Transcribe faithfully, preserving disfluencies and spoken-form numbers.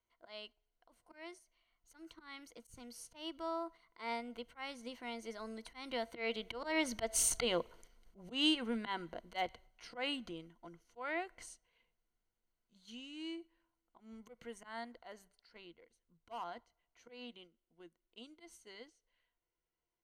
Like, of course, sometimes it seems stable and the price difference is only twenty or thirty dollars, but still, we remember that trading on Forex, you um, represent as traders, but trading with indices,